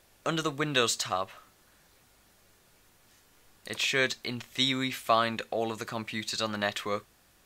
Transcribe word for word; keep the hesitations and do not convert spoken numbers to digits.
under the Windows tab, it should in theory find all of the computers on the network.